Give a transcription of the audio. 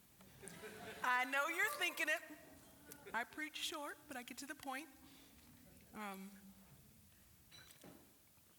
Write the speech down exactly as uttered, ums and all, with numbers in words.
I know you're thinking it. I preach short, but I get to the point. Um,